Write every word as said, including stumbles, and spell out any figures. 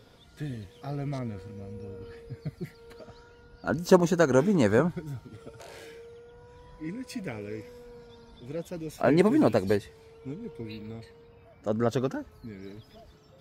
Ty, ale manewr mam dobry. Ale czemu się tak robi? Nie wiem. I leci dalej. Wraca do swojego. Ale nie powinno tak być. No nie powinno. A dlaczego tak? Nie wiem.